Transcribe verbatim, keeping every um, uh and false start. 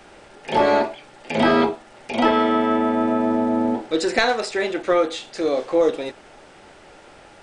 Which is kind of a strange approach to a chord when you